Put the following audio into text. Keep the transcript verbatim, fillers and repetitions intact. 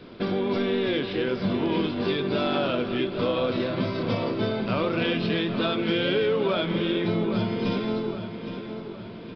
O Jesus te dá vitória, não rejeita meu amigo.